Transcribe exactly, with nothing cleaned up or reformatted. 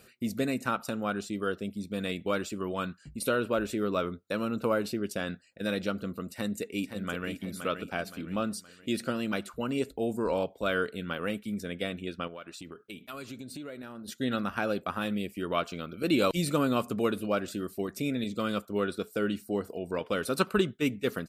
He's been a top ten wide receiver. I think he's been a wide receiver one. He started as wide receiver eleven, then went into wide receiver ten, and then I jumped him from ten to eight in my rankings throughout the past few months. He is currently my twentieth overall player in my rankings, and again, he is my wide receiver eight. Now, as you can see right now on the screen on the highlight behind me, if you're watching on the video, he's going off the board as a wide receiver fourteen, and he's going off the board as the thirty-fourth overall player. So that's a pretty big difference.